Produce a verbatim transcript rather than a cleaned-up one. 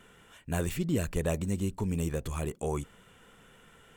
na thibidi ya kenda nginyagia ikũmi na ithatũ harĩ o